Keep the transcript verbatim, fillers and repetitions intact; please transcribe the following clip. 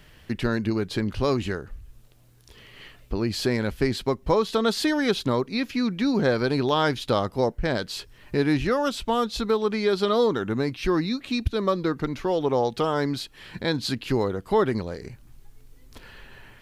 returned to its enclosure. Police say in a Facebook post, on a serious note, if you do have any livestock or pets, it is your responsibility as an owner to make sure you keep them under control at all times and secured accordingly.